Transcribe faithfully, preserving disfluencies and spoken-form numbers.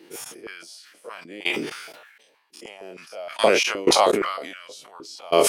his friend Nate, and uh, on a show talking about, you know, sports stuff.